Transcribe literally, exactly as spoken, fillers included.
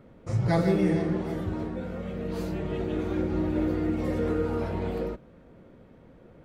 काफी नहीं है।